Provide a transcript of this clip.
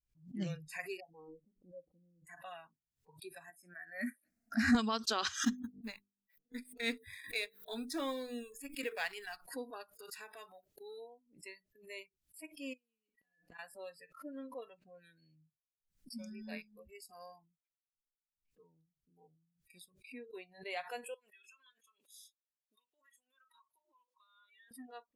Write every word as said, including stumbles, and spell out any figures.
물론 네. 자기가 뭐 본인이 잡아먹기도 하지만은 맞죠. 네. 네, 엄청 새끼를 많이 낳고 막 또 잡아먹고 이제 근데 새끼 나서 이제 크는 거를 보는 재미가 음. 있고 해서 또 뭐 계속 키우고 있는데 약간 좀 요즘은 좀 물고기 종류를 바꿔볼까 이런 생각도